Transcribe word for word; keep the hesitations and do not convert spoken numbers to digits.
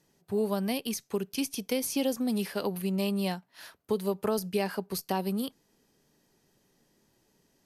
плуване и спортистите си размениха обвинения. Под въпрос бяха поставени